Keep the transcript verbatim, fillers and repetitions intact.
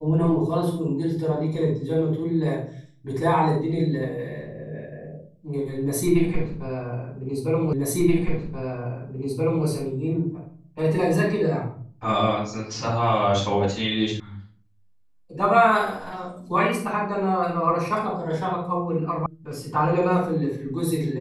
ومنهم خالص. وانجلترا دي كانت زي ما تقول بتلاقي على الدين ال- المسيحي، فبالنسبه لهم المسيحي فبالنسبه لهم وثنيين. كانت الاجزاء كده يعني. اه انت صراحة شوقتني ليش. ده بقى آه، كويس لحد انا لو ارشح لك ارشح لك اول اربع، بس تعالى لي بقى في ال- في الجزء